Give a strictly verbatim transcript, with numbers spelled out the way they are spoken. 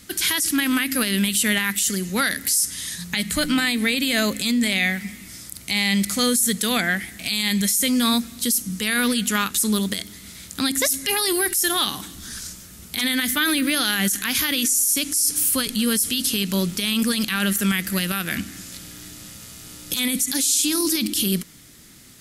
test my microwave and make sure it actually works. I put my radio in there and close the door, and the signal just barely drops a little bit. I'm like, this barely works at all. And then I finally realized I had a six-foot U S B cable dangling out of the microwave oven. And it's a shielded cable.